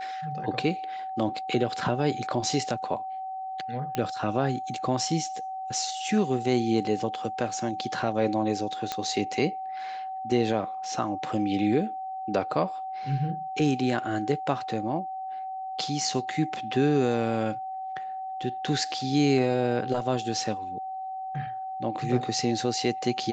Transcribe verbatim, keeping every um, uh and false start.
D'accord. OK? Donc, et leur travail, il consiste à quoi? Ouais. Leur travail, il consiste à surveiller les autres personnes qui travaillent dans les autres sociétés. Déjà, ça en premier lieu, d'accord? Mhm. Et il y a un département qui s'occupe de, euh, de tout ce qui est euh, lavage de cerveau. Donc, vu que D'accord. c'est une société qui